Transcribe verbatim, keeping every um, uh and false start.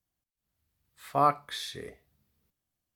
faxi